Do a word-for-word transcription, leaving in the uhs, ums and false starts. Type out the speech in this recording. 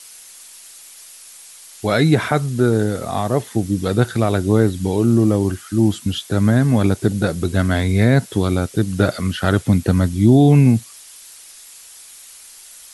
واي حد اعرفه بيبقى داخل على جواز بقول له لو الفلوس مش تمام، ولا تبدأ بجمعيات، ولا تبدأ مش عارف وانت مديون.